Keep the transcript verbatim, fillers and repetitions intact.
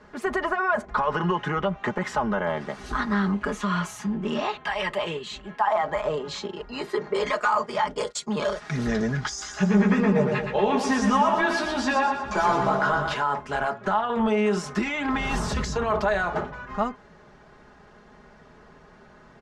Kaldırımda oturuyordum. Köpek sandılar herhalde. Anam kız olsun diye dayadı eşi, dayadı eşi. Yüzüm böyle kaldı ya, geçmiyor. Benimle evlenir misin? Oğlum siz ne yapıyorsunuz ya? Dal bakan kağıtlara, dal mıyız, değil miyiz? Çıksın ortaya. Kalk.